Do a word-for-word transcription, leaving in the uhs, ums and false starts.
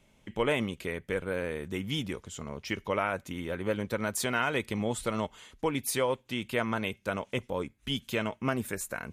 polemiche per eh, dei video che sono circolati a livello internazionale che mostrano poliziotti che ammanettano e poi picchiano manifestanti.